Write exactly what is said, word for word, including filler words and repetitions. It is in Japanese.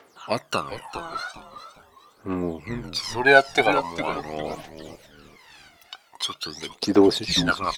あったのあったのもうほんとそれやってからもうあのちょっとね軌道しなくなっ